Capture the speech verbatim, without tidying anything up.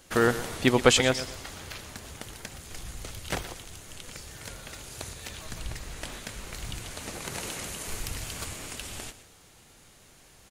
For people pushing us.